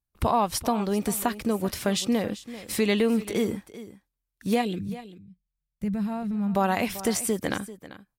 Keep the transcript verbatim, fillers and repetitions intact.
På avstånd och inte sagt något förrän nu. Fyller lugnt i. Hjälm. Det behöver man bara efter sidorna.